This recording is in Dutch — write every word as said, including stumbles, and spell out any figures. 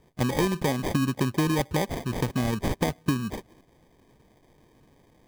Aan de ene kant zie je de Concordiaplatz, dus zeg maar het startpunt